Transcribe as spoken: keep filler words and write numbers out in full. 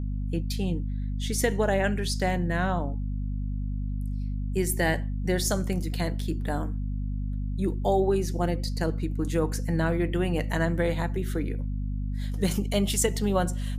eighteen. She said, what I understand now is that there's some things you can't keep down. You always wanted to tell people jokes, and now you're doing it, and I'm very happy for you. And she said to me once,